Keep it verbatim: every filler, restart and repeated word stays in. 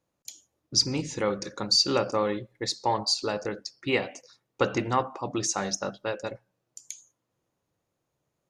Smith wrote a conciliatory response letter to Piatt, but did not publicize that letter.